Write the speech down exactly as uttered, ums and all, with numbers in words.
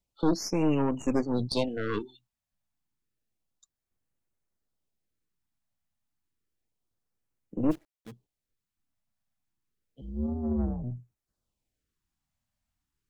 Assim, de dois mil e dezenove. Hum.